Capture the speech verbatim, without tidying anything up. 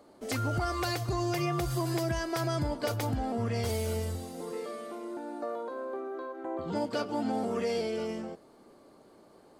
Tikumwamba kuri mupumura mama mukapumure. Mukapumure.